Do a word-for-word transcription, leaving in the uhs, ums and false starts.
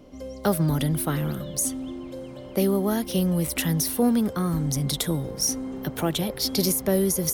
of modern firearms. They were working with transforming arms into tools, a project to dispose of